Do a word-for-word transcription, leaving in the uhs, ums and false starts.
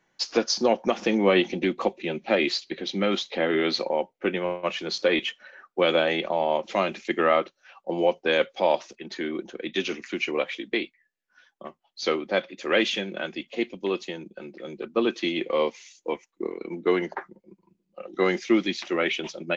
that's not nothing where you can do copy and paste, because most carriers are pretty much in a stage where they are trying to figure out on what their path into, into a digital future will actually be. Uh, so that iteration and the capability and, and, and ability of, of going, uh, going through these iterations and